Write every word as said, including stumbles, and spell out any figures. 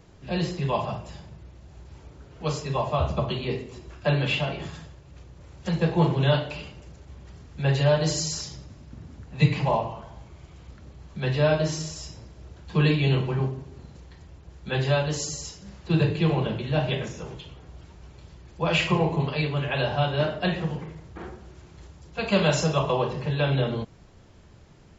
الاستضافات واستضافات بقية المشايخ، أن تكون هناك مجالس ذكرى، مجالس تلين القلوب، مجالس تذكرنا بالله عز وجل. وأشكركم أيضا على هذا الحضور. فكما سبق وتكلمنا من